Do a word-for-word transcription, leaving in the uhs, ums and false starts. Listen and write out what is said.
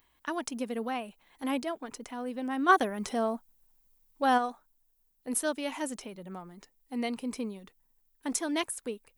I want to give it away, and I don't want to tell even my mother until... Well, and Sylvia hesitated a moment, and then continued, until next week,